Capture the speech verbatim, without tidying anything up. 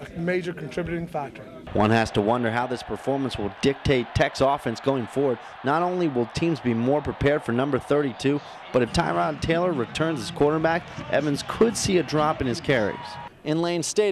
a major contributing factor. One has to wonder how this performance will dictate Tech's offense going forward. Not only will teams be more prepared for number thirty-two, but if Tyrod Taylor returns as quarterback, Evans could see a drop in his carries. In Lane State,